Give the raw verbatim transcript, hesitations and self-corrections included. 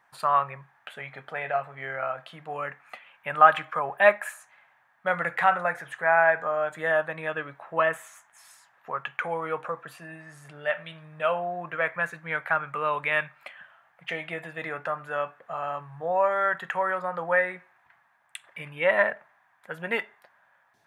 song, and so you could play it off of your uh, keyboard in Logic Pro X. Remember to comment, like, subscribe. Uh, if you have any other requests for tutorial purposes, let me know. Direct message me or comment below. Again, make sure you give this video a thumbs up. Uh, more tutorials on the way. And yeah, that's been it.